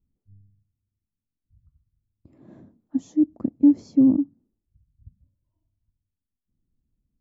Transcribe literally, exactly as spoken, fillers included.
Ошибка и все.